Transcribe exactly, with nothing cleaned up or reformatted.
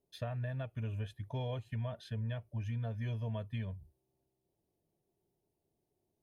σαν ένα πυροσβεστικό όχημα σε μια κουζίνα δύο δωματίων.